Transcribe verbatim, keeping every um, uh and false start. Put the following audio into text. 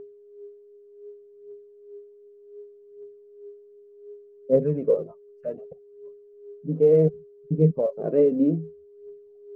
E re di cosa? Cioè, di che, di che cosa? Re di?